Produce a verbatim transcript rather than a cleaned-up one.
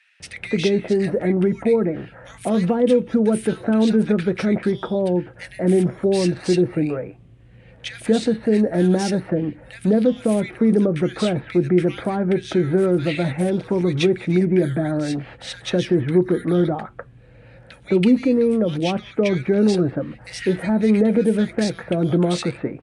Investigations and reporting are vital to what the founders of the country called an informed citizenry. Jefferson and Madison never thought freedom of the press would be the private preserve of a handful of rich media barons such as Rupert Murdoch. The weakening of watchdog journalism is having negative effects on democracy.